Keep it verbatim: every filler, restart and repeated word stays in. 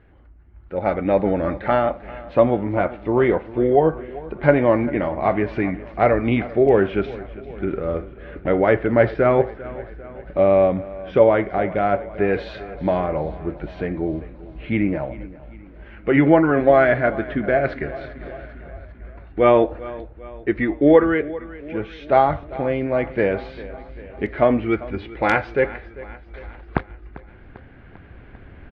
They'll have another one on top. Some of them have three or four, depending on, you know, obviously I don't need four, it's just uh, my wife and myself. Um, so I, I got this model with the single heating element. But you're wondering why I have the two baskets. Well, if you order it just stock plain like this, it comes with this plastic